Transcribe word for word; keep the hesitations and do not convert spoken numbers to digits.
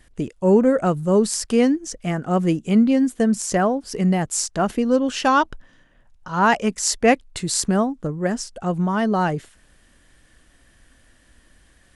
The odor of those skins and of the Indians themselves in that stuffy little shop, I expect to smell the rest of my life.